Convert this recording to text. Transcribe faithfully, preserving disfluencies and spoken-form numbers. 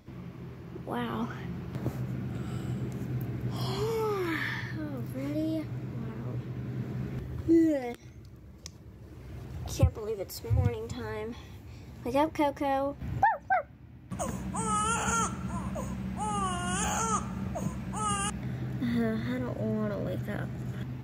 Wow. Oh, really? Wow. Ugh. Can't believe it's morning time. Wake up, Coco. Uh, I don't want to wake up.